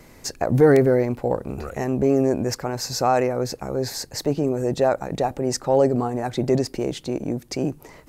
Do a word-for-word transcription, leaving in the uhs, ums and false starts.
It's very, very important. Right. And being in this kind of society, I was I was speaking with a, ja a Japanese colleague of mine who actually did his PhD at U of T